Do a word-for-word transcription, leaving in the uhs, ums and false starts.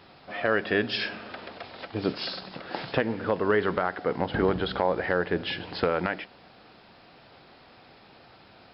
Heritage, because it's technically called the Razorback, but most people would just call it the Heritage. It's a nineteen